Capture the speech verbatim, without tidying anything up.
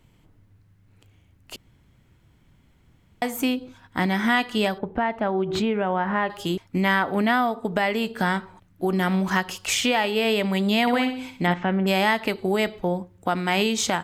Mzazi ana haki ya kupata ujira wa haki na unaokubalika, unamhakikishia yeye mwenyewe na familia yake kuwepo kwa maisha